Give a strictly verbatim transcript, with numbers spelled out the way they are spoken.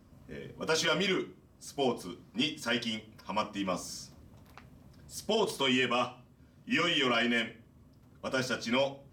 えー、私が見るスポーツに最近ハマっています。スポーツといえばいよいよ来年私たちの